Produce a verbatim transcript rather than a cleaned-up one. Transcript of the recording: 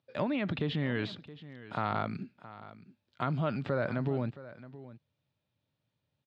The only implication here is um, um, I'm hunting for that number one. For that number one.